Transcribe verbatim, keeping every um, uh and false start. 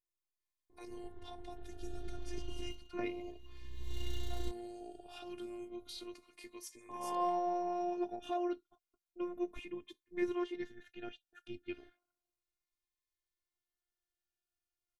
あのパパ的な感じでいくと、はい、あのハウルの動く城とか結構好きなんですよ。ああ、ハウルの動く城ちょっと珍しいですね。好きな人、好きっていうの。